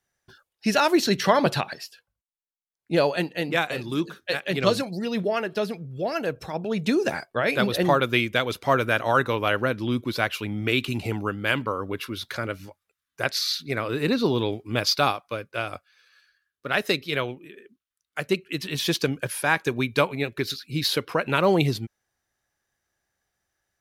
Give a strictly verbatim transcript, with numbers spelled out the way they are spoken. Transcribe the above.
he's obviously traumatized, you know, and, and, yeah, and, and Luke and, and doesn't know, really want to, doesn't want to probably do that. Right. That was and, part and, of the, that was part of that article that I read. Luke was actually making him remember, which was kind of, that's, you know, it is a little messed up, but, uh, but I think, you know, I think it's, it's just a, a fact that we don't, you know, because he's suppressed not only his